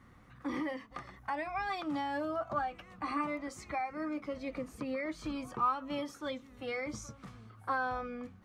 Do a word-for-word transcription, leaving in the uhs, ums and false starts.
I don't really know like how to describe her because you can see her. She's obviously fierce. Um,